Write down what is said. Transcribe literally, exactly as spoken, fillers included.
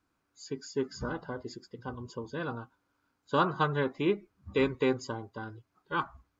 six six à thirty sixteen khan om chho zel anga chuan one hundred hi ten ten sign ta ni ta